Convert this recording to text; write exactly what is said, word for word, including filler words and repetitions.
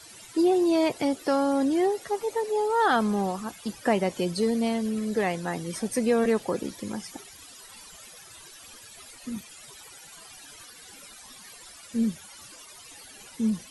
いえいえ、えっと、ニューカレドニアはもう一回だけじゅうねんぐらい前に卒業旅行で行きました。うん。うん。うん。